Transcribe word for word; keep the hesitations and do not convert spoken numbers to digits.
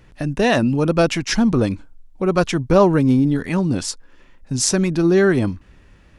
And then, what about your trembling? What about your bell ringing in your illness and semi-delirium?